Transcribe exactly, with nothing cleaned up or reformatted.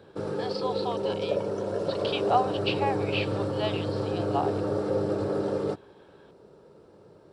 It's also the aim to keep our cherished food legacy alive.